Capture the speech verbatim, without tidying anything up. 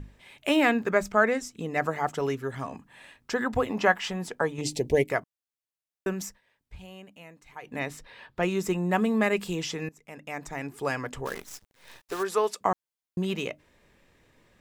And the best part is, you never have to leave your home. Trigger point injections are used to break up symptoms, pain, and tightness by using numbing medications and anti-inflammatories. The results are immediate.